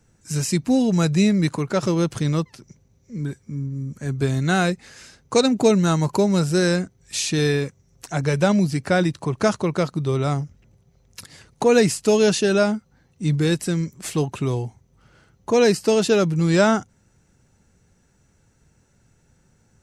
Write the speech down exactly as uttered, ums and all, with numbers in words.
זה סיפור מדהים מכל כך הרבה בחינות בעיניי. קודם כל מהמקום הזה שאגדה מוזיקלית כל כך כל כך גדולה, כל ההיסטוריה שלה היא בעצם פלורקלור. כל ההיסטוריה שלה בנויה